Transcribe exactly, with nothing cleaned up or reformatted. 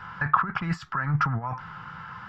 I quickly sprang toward